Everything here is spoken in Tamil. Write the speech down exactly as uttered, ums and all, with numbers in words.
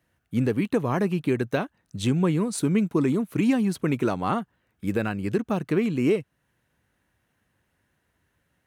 இந்த வீட்ட வாடகைக்கு எடுத்தா ஜிம்மையும் ஸ்விம்மிங் பூலையும் ஃப்ரீயா யூஸ் பண்ணிக்கலாமா? இத நான் எதிர்பார்க்கவே இல்லையே!